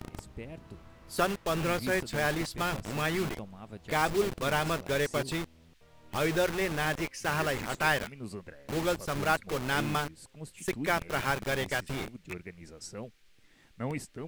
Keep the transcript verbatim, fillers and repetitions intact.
सन् पन्ध्र सय छयालिसमा हुमायूँले काबुल बरामद गरेपछि हैदरले नाजिक शाहलाई हटाएर मुगल सम्राटको नाममा सिक्का प्रहार गरेका थिए।